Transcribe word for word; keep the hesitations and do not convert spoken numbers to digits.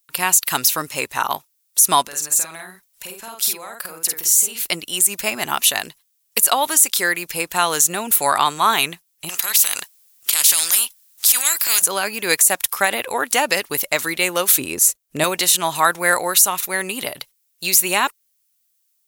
podcast comes from PayPal. Small business owner, PayPal Q R codes are the safe and easy payment option. It's all the security PayPal is known for online, in person. Cash only? Q R codes allow you to accept credit or debit with everyday low fees. No additional hardware or software needed. Use the app